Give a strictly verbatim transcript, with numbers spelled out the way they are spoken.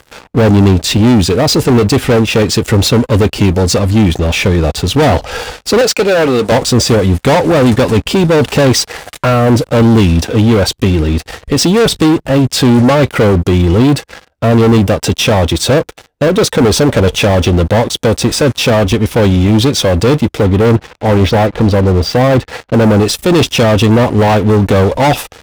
when you need to use it. That's the thing that differentiates it from some other keyboards that I've used, and I'll show you that as well. So let's get it out of the box and see what you've got. Well, you've got the keyboard case and a lead, a U S B lead. It's a U S B A two micro B lead, and you'll need that to charge it up. Now, it does come with some kind of charge in the box, but it said charge it before you use it, so I did. You plug it in, orange light comes on on the side, and then when it's finished charging, that light will go off,